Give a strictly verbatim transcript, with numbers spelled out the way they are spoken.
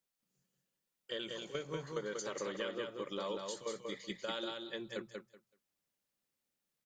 El juego fue desarrollado por la Oxford Digital Enterprises.